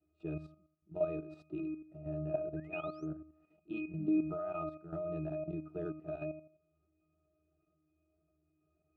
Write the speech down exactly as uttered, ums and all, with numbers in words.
just, boy, it was steep. And uh, the cows were eating the new browse growing in that new clear cut.